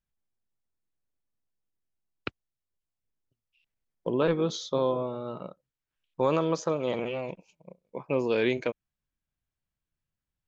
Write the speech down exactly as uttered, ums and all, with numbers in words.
والله بص، هو هو انا مثلا يعني انا واحنا صغيرين كان